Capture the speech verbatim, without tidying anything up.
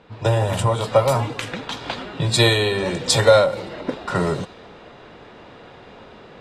네, 좋아졌다가 이제 제가 그